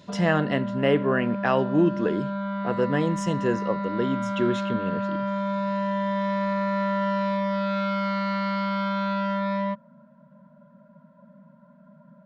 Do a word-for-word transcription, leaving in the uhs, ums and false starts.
Town and neighbouring Alwoodley are the main centres of the Leeds Jewish community.